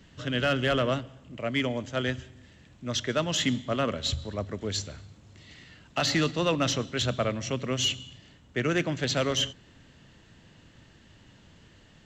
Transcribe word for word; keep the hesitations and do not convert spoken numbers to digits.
General de Álava, Ramiro González, nos quedamos sin palabras por la propuesta. Ha sido toda una sorpresa para nosotros, pero he de confesaros